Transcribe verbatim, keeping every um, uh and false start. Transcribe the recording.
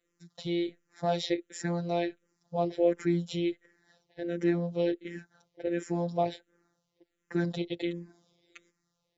G five six seven nine one four three G, and the date of birth is twenty-fourth March twenty eighteen.